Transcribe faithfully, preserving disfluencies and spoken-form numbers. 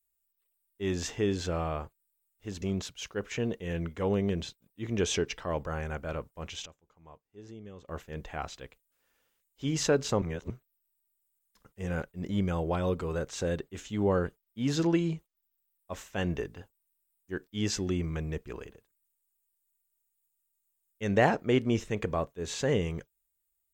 is his uh, his Dean subscription and going and you can just search Carl Bryan. I bet a bunch of stuff will come up. His emails are fantastic. He said something in a, an email a while ago that said, if you are easily offended, you're easily manipulated. And that made me think about this saying,